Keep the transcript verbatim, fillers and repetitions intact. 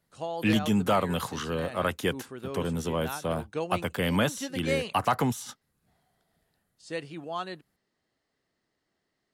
легендарных уже ракет, которые называются Атакамс или Атакамс.